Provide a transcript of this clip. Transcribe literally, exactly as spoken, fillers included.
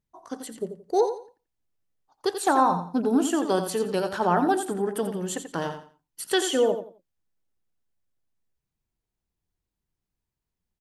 같이 볶고 끝이야. 너무 쉬워. 나 지금 내가 다 말한 건지도 모를 정도로 쉽다, 야. 진짜 쉬워.